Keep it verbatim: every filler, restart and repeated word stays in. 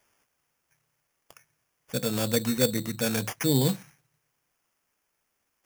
Get another gigabit Ethernet too.